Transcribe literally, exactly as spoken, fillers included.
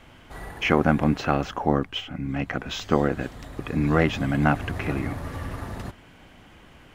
Show them Von Zal's corpse and make up a story that would enrage them enough to kill you.